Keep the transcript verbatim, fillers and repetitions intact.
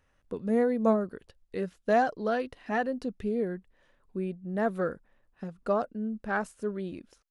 But Mary Margaret, if that light hadn't appeared, we'd never have gotten past the reeves.